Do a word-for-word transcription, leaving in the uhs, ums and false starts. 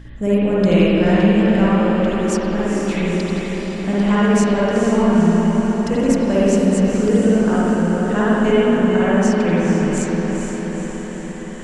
Late one day, Granny had gone over to his class retreat, and having swept the lawn, took his place in secluded mountain, half hidden in the narrow streets.